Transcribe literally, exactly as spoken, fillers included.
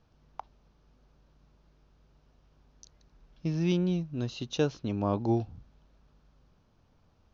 извини но сейчас не могу